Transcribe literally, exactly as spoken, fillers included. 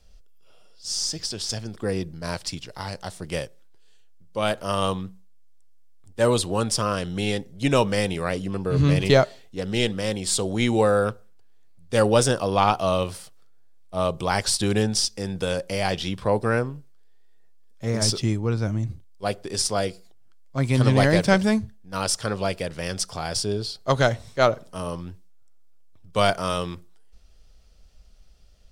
sixth or seventh grade math teacher. I, I forget. But um, there was one time me and, you know Manny, right? You remember mm-hmm, Manny? Yeah. Yeah, me and Manny. So we were, there wasn't a lot of uh, black students in the A I G program. A I G, so, what does that mean? Like, it's like. Like engineering kind of like type thing? No, it's kind of like advanced classes. Okay, got it. Um, But um,